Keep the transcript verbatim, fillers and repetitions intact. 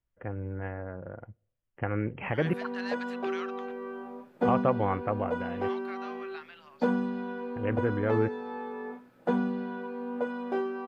كان آه، كان الحاجات دي. عارف انت لعبة البلياردو؟ اه طبعا طبعا ده يعني. الموقع ده هو اللي عاملها اصلا. لعبة البلياردو